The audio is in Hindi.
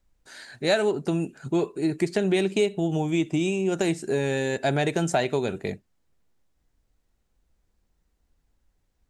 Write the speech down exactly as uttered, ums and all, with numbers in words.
यार वो तुम, वो क्रिश्चियन बेल की एक वो मूवी थी, वो तो इस अमेरिकन साइको करके।